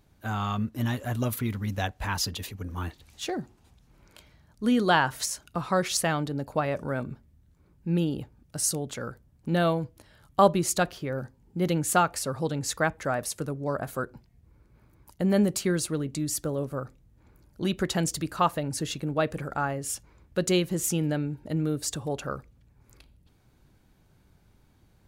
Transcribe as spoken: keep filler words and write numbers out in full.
Um, and I, I'd love for you to read that passage if you wouldn't mind. Sure. Lee laughs, a harsh sound in the quiet room. Me, a soldier. No, I'll be stuck here, knitting socks or holding scrap drives for the war effort. And then the tears really do spill over. Lee pretends to be coughing so she can wipe at her eyes, but Dave has seen them and moves to hold her.